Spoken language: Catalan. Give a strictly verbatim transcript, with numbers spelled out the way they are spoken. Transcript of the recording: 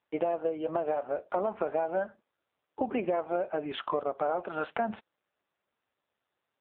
mirada i amagada a la vegada, obligava a discórrer per altres estants